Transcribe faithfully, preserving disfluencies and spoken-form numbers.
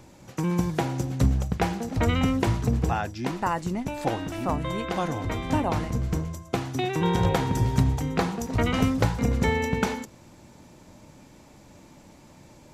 Pagine. Pagine. Fogli. Fogli. Parole. Parole.